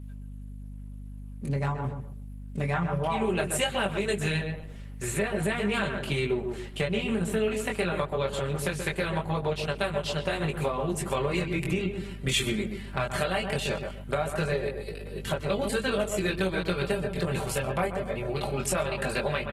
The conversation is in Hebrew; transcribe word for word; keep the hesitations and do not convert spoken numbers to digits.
לגמרי, לגמרי, וואו. כאילו, להצליח להבין את זה, זה, זה העניין, כאילו, כי אני מנסה לא להסתכל על מה קורה עכשיו, אני מנסה להסתכל על מה קורה בעוד שנתיים, בעוד שנתיים אני כבר ארוץ, זה כבר לא יהיה ביג דיל בשבילי. ההתחלה היא קשה, ואז כזה, התחלתי לרוץ, ורצתי יותר ויותר ויותר, ופתאום אני חוזר הביתה, ואני מוריד חולצה, ואני כזה, אומי,